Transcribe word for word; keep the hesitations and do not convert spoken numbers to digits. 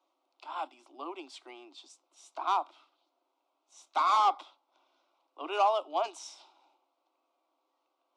God, these loading screens, just stop. Stop. Load it all at once.